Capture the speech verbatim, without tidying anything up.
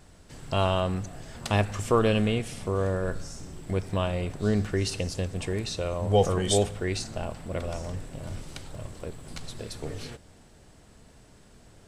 Um, I have Preferred Enemy for with my Rune Priest against infantry, so Wolf or Priest. Wolf Priest, that whatever that one. Yeah, so play Space Wolves.